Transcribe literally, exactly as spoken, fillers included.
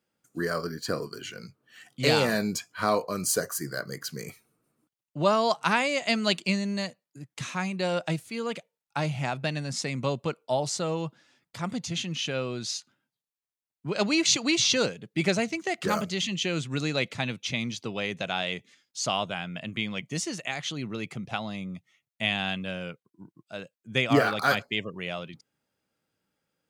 reality television yeah. and how unsexy that makes me. Well, I am like in kind of, I feel like I have been in the same boat, but also competition shows, we should, we should, because I think that competition yeah. shows really like kind of changed the way that I saw them and being like, this is actually really compelling. And uh, uh, they are yeah, like I, my favorite reality.